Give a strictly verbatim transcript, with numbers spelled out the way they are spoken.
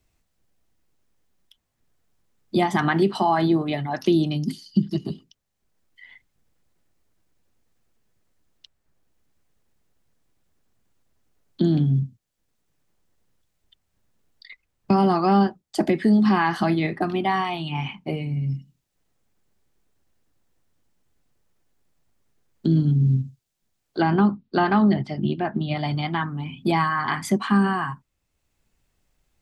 ยาสามัญที่พออยู่อย่างน้อยปีหนึ่งอืมก็เราก็จะไปพึ่งพาเขาเยอะก็ไม่ได้ไงเอออืมแล้วนอกแล้วนอกเหนือจากนี้แบบมีอะไรแนะนำไหมยาเสื้อผ้า